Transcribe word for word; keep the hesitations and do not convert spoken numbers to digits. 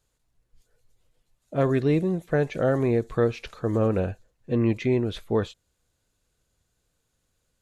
A relieving French army approached Cremona, and Eugene was forced to retreat.